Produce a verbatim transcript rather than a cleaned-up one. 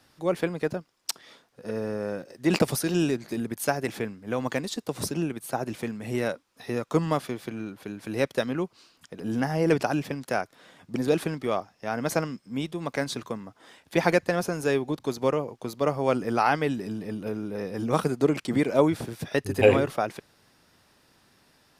جوه الفيلم كده. آه، دي التفاصيل اللي اللي بتساعد الفيلم. لو ما كانتش التفاصيل اللي بتساعد الفيلم هي هي قمة في في ال- في, ال- في اللي هي بتعمله، لانها هي اللي بتعلي الفيلم بتاعك. بالنسبة لي الفيلم بيقع. يعني مثلا ميدو ما كانش القمة. في حاجات تانية مثلا زي وجود كزبرة. كزبرة هو ال- العامل ال- ال- ال- اللي واخد الدور الكبير قوي في في حتة ان هو ايوه. يرفع الفيلم.